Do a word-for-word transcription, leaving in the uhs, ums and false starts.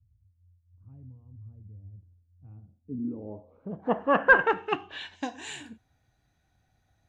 Hi, Mom. Hi, Dad. Uh, in law.